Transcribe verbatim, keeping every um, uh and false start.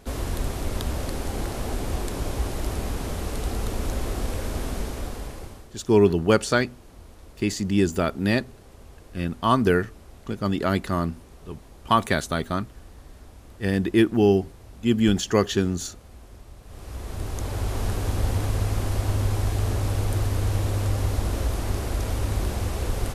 Just go to the website, caseydiaz dot net, and on there, click on the icon, the podcast icon, and it will give you instructions